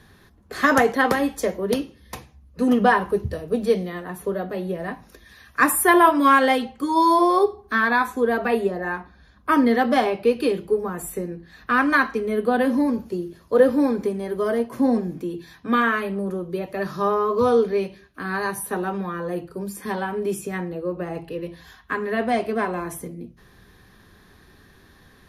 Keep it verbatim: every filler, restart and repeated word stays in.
থাবাই থাবাই ইচ্ছা করি দুল বার করতে হয়, বুঝছেন না আরাফুরা ভাইয়ারা। আসসালামু আলাইকুম আরাফুরা ভাইয়ারা, আপনারা ব্যাকে কিরকম আছেন? আর নাতিনের ঘরে হুন্তি, ওরে হুন্তিনের ঘরে খুন্তি, মাই মুরব্বী একার হগল রে। আর আসসালামু আলাইকুম সালাম দিছি আন্নে গো ব্যাকে রে। আপনারা ব্যাকে ভালো আছেননি?